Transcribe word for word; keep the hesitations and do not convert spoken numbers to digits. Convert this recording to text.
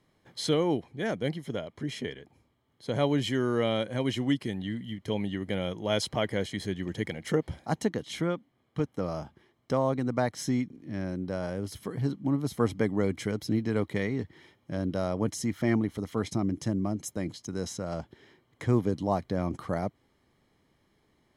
So, yeah, thank you for that. Appreciate it. So how was your uh, how was your weekend? You you told me you were going to, last podcast you said you were taking a trip. I took a trip, put the dog in the back seat, and uh, it was for his, one of his first big road trips, and he did okay. And uh, went to see family for the first time in ten months thanks to this uh, COVID lockdown crap.